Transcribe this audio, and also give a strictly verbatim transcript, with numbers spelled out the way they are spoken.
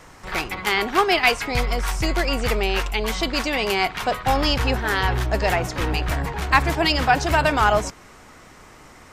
Cream. And homemade ice cream is super easy to make, and you should be doing it, but only if you have a good ice cream maker. After putting a bunch of other models